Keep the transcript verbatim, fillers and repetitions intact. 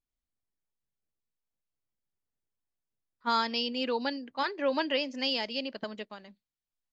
हाँ नहीं नहीं, रोमन कौन, रोमन रेंज नहीं यार, ये नहीं पता मुझे कौन है।